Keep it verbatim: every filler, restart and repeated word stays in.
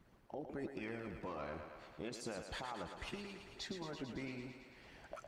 open ear bud. It's a Pilot P two hundred B